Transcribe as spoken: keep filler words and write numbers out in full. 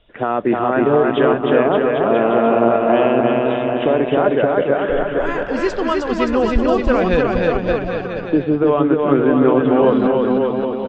Car behind her, jumped out, and tried to catch her. Is this the one that was in North North that I heard? This is the one that was in North North.